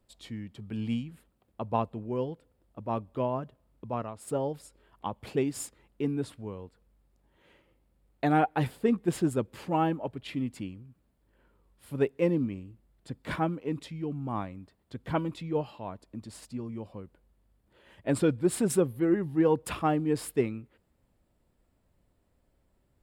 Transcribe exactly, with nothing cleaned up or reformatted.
to, to believe about the world, about God, about ourselves, our place in this world. And I, I think this is a prime opportunity for the enemy to come into your mind, to come into your heart, and to steal your hope. And so this is a very real, timeless thing